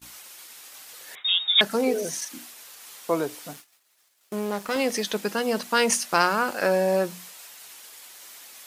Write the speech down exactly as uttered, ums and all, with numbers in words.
Na koniec, polecam. Na koniec jeszcze pytanie od Państwa.